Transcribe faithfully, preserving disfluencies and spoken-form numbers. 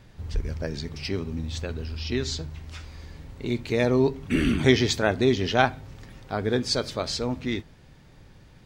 secretário executivo do Ministério da Justiça, e quero registrar desde já a grande satisfação que